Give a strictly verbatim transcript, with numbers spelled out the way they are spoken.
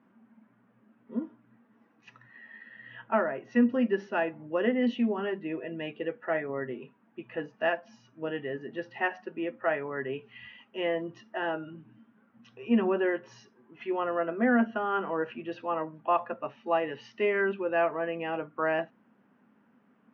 Hmm? All right, simply decide what it is you want to do and make it a priority, because that's what it is. It just has to be a priority. And, um, you know, whether it's if you want to run a marathon or if you just want to walk up a flight of stairs without running out of breath,